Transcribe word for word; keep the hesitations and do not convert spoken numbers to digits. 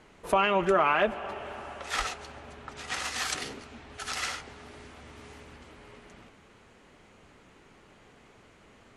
Final drive.